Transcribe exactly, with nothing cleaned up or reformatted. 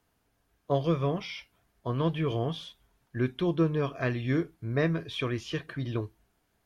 En revanche, en endurance, le tour d'honneur a lieu même sur les circuits longs.